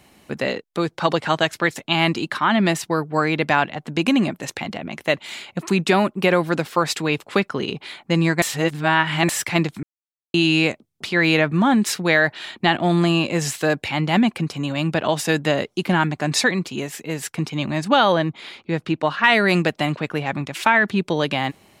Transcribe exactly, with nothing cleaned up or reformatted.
that both public health experts and economists were worried about at the beginning of this pandemic, that if we don't get over the first wave quickly, then you're going to have kind of a period of months where not only is the pandemic continuing, but also the economic uncertainty is, is continuing as well. And you have people hiring, but then quickly having to fire people again.